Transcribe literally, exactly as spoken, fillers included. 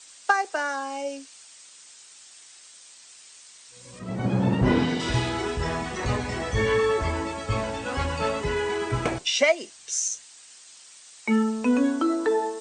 拜拜。Shapes.